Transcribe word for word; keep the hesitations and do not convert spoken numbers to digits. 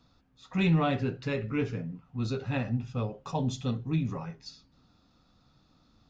Screenwriter Ted Griffin was at hand for constant rewrites.